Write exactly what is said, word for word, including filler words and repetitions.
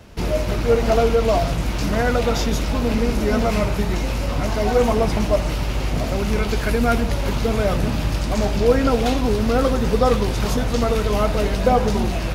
ಪ್ರತಿಯೊಂದು ಕಲಾವಿದೆಲ್ಲ ಮೇಳದ ಶಿಸ್ತನ್ನು ಮೀರಿ ಎಲ್ಲ ನಡೆತಿದ್ದೀವಿ ನಂಗೆ ಅವೇ ಮಲ್ಲ ಸಂಪರ್ಕ ಒಂದಿರಂತೆ ಕಡಿಮೆ ಆಗಿ ಇದ್ದಲ್ಲ ಯಾರು ನಮ್ಮ ಗೋಯಿನ ಊರು ಮೇಳ ಬಗ್ಗೆ ಕುದಾರದು ಸಶಸ್ತ್ರ ಮೇಳದಲ್ಲಿ ಆಟ ಎಡ್ಡಾಗುದು